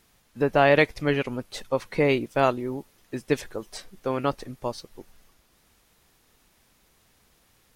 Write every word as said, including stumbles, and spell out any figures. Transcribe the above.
The direct measurement of K value is difficult, though not impossible.